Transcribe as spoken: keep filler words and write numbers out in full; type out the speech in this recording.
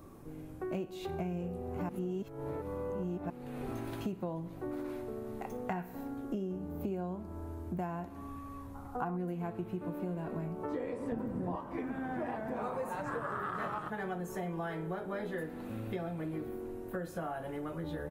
H A happy, E people, F E feel that. I'm really happy people feel that way. Jason fucking Beckham. Kind of on the same line. What was your feeling when you first saw it? I mean, what was your